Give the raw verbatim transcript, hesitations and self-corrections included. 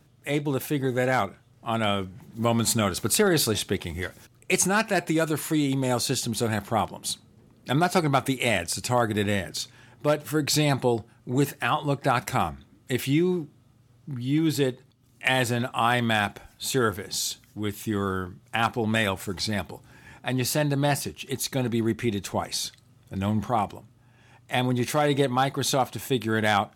able to figure that out on a moment's notice. But seriously speaking here, it's not that the other free email systems don't have problems. I'm not talking about the ads, the targeted ads. But, for example, with Outlook dot com, if you use it as an I M A P service with your Apple Mail, for example, and you send a message, it's going to be repeated twice, a known problem. And when you try to get Microsoft to figure it out,